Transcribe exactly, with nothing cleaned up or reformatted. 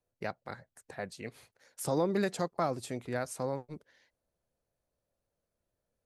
yapmak tercihim. Salon bile çok pahalı çünkü ya. Salon